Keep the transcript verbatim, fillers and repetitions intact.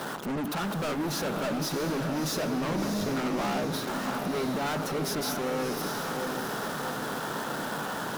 And we've talked about reset buttons here. There's reset moments in our lives where God takes us there